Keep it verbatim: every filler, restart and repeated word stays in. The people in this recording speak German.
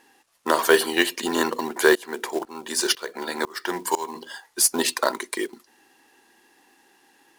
Nach welchen Richtlinien und mit welchen Methoden diese Streckenlänge bestimmt wurden, ist nicht angegeben.